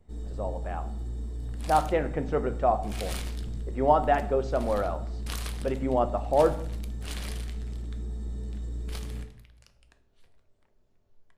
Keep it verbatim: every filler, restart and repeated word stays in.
is all about. It's not standard conservative talking points. If you want that, go somewhere else. But if you want the hard